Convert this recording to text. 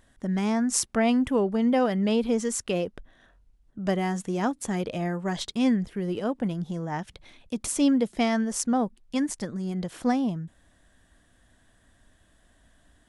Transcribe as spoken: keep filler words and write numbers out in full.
The man sprang to a window and made his escape, but as the outside air rushed in through the opening he left, it seemed to fan the smoke instantly into flame.